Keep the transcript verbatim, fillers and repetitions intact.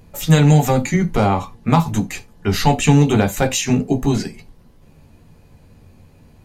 finalement vaincu par Marduk, le champion de la faction opposée.